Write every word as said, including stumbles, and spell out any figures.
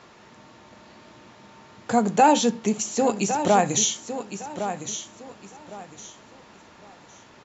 когда же ты все исправишь